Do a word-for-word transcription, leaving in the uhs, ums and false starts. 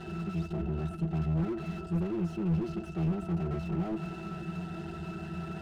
Juste université Paris, qui ont reçu une riche expérience internationale.